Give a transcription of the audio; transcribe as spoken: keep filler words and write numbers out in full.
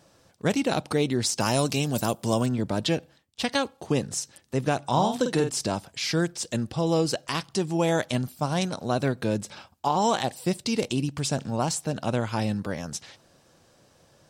Ready to upgrade your style game without blowing your budget? Check out Quince. They've got all the good stuff, shirts and polos, activewear, and fine leather goods, all at fifty to eighty percent less than other high-end brands.